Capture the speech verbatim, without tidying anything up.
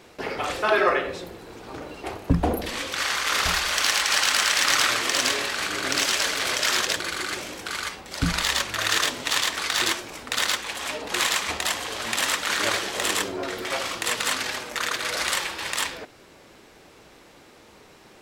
Majestad de los Reyes.